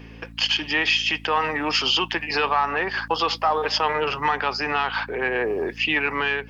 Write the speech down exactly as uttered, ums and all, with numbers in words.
trzydzieści ton już zutylizowanych. Pozostałe są już w magazynach firmy